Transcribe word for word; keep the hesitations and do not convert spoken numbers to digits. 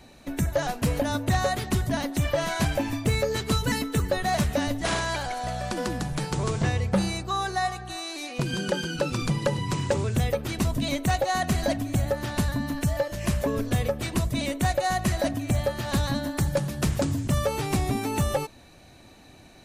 मेरा प्यार छुटा छुटा दिल को मैं टुकड़े का जा। ओ लड़की गो लड़की ओ लड़की मुके दगा दिल किया, ओ लड़की मुके दगा दिल किया।